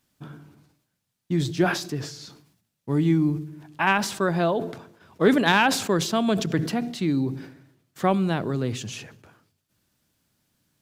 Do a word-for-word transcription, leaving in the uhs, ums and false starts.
use justice, where you ask for help, or even ask for someone to protect you from that relationship.